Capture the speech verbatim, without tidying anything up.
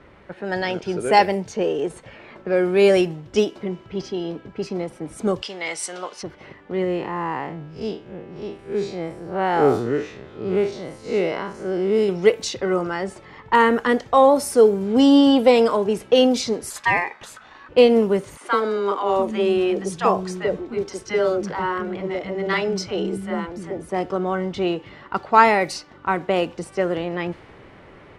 From the nineteen seventies, there were really deep and peaty, peatiness and smokiness and lots of really uh, well, rich aromas, um, and also weaving all these ancient stirrups in with some of the, the stocks that we've distilled um, in the in the nineties, um, since uh, Glenmorangie acquired our big distillery in nineteen.